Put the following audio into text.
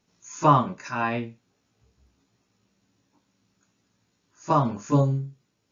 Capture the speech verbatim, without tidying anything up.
放开，放风。